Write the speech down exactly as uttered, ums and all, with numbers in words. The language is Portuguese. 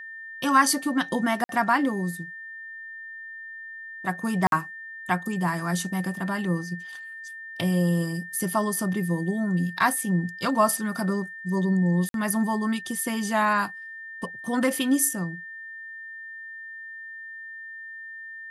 Eu acho que o, me- o mega trabalhoso pra cuidar, pra cuidar, eu acho mega trabalhoso. É, você falou sobre volume. Assim, eu gosto do meu cabelo volumoso, mas um volume que seja co- com definição.